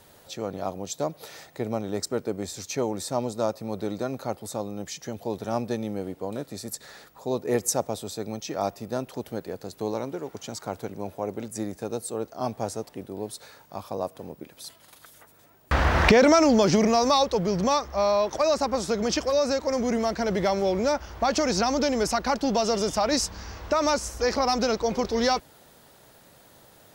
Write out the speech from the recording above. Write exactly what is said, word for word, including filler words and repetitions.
არჩევანი აღმოჩნდა. გერმანელი ექსპერტების რჩეული სამოცდაათი მოდელიდან ქართულ სალონებში ჩვენ მხოლოდ რამდენიმე ვიპოვნეთ, ისიც მხოლოდ ერთ საფასო სეგმენტში ათიდან თხუთმეტი ათას დოლარამდე, როგორც ჩანს ქართველი მომხმარებელი ძირითადად სწორედ ამ ფასად ყიდულობს ახალ ავტომობილებს. გერმანულმა ჟურნალმა ავტობილდმა ყველა საფასო სეგმენტში ყველაზე ეკონომიური მანქანები გამოავლინა, მათ შორის რამოდენიმე საქართველოს ბაზარზეც არის და მას ეხლა რამდენად კომფორტულია